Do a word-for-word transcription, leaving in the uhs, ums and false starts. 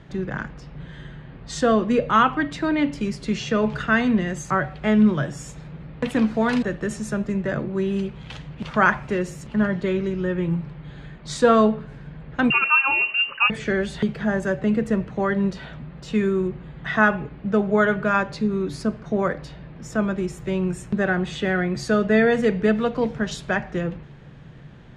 do that. So the opportunities to show kindness are endless. It's important that this is something that we practice in our daily living. So I'm scriptures because I think it's important to have the word of God to support some of these things that I'm sharing. So there is a biblical perspective